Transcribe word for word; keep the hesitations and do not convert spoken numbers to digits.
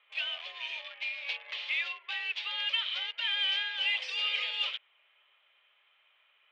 يوم الفرح باعت